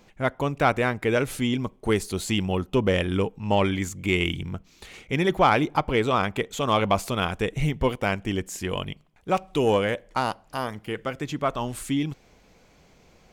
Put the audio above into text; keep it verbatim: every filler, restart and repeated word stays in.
raccontate anche dal film, questo sì molto bello, Molly's Game, e nelle quali ha preso anche sonore bastonate e importanti lezioni. L'attore ha anche partecipato a un film